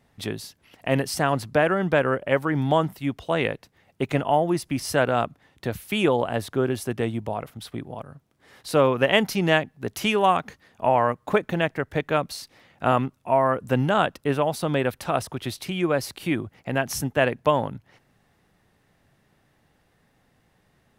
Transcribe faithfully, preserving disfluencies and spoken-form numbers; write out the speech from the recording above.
and it sounds better and better every month you play it, it can always be set up to feel as good as the day you bought it from Sweetwater. So the N T-neck, the T-lock are quick connector pickups. Um, are, the nut is also made of tusk, which is T U S Q, and that's synthetic bone.